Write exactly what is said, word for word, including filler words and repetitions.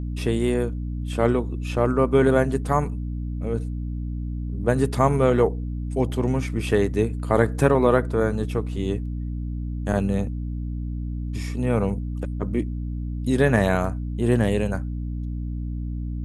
Şeyi Sherlock Sherlock böyle bence tam, evet, bence tam böyle oturmuş bir şeydi. Karakter olarak da bence çok iyi. Yani düşünüyorum. Ya bir Irene ya. Irene Irene.